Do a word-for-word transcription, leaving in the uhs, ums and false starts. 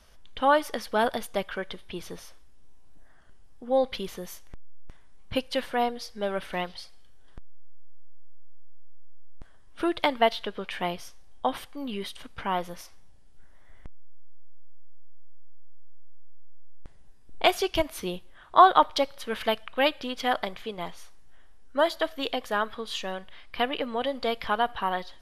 toys as well as decorative pieces. Wall pieces, picture frames, mirror frames. Fruit and vegetable trays, often used for prizes. As you can see, all objects reflect great detail and finesse. Most of the examples shown carry a modern-day color palette